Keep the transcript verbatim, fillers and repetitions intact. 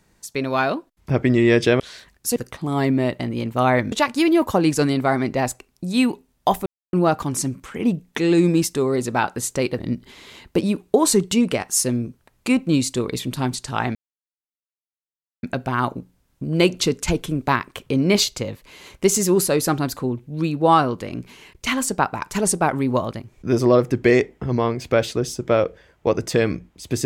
It's been a while. Happy New Year, Gemma. So the climate and the environment. Jack, you and your colleagues on the environment desk, you often work on some pretty gloomy stories about the state of it, but you also do get some good news stories from time to time about nature taking back initiative. This is also sometimes called rewilding. Tell us about that. Tell us about rewilding. There's a lot of debate among specialists about what the term specifically